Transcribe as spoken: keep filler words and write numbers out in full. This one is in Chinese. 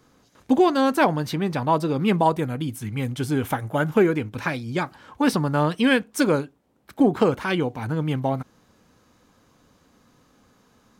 不过呢，在我们前面讲到这个面包店的例子里面，就是反观会有点不太一样。为什么呢？因为这个顾客他有把那个面包拿